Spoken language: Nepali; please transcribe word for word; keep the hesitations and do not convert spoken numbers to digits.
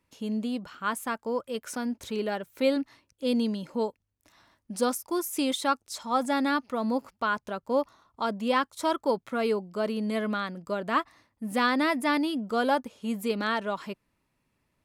हिन्दी भाषाको एक्सन थ्रिलर फिल्म एनिमी हो, जसको शीर्षक छजना प्रमुख पात्रको अद्याक्षरको प्रयोग गरी निर्माण गर्दा जानाजानी गलत हिज्जेमा रहेको छ।